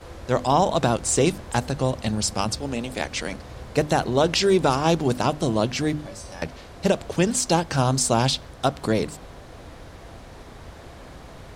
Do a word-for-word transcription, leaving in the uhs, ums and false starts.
They're all about safe, ethical, and responsible manufacturing. Get that luxury vibe without the luxury price tag. Hit up quince.com slash upgrade.